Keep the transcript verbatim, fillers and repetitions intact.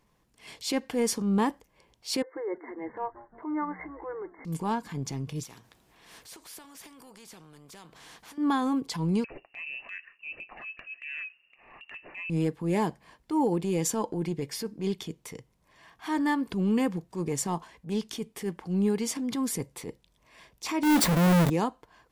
셰프의 손맛, 셰프 예찬에서 통영 생굴무침과 간장게장, 숙성 생고기 전문점 한마음 정육 위의 보약 또 오리에서 오리백숙 밀키트, 하남 동래 복국에서 밀키트 복요리 삼 종 세트, 차리 전문기업